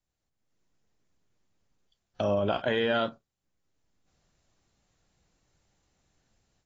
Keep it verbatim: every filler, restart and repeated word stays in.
اه لا هي